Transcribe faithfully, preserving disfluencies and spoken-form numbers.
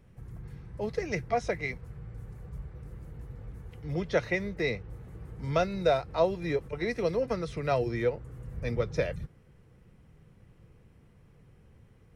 ¿A ustedes les pasa que mucha gente manda audio? Porque viste, cuando vos mandas un audio en WhatsApp,